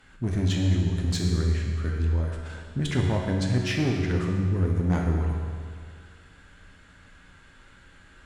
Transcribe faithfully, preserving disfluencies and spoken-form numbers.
With his usual consideration for his wife, Mister Hawkins had shielded her from the worry the matter with him.